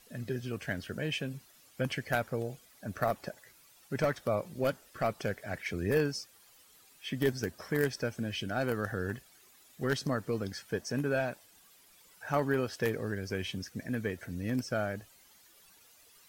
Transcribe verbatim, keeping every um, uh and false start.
and digital transformation, venture capital, and prop tech. We talked about what prop tech actually is. She gives the clearest definition I've ever heard, where smart buildings fits into that, how real estate organizations can innovate from the inside,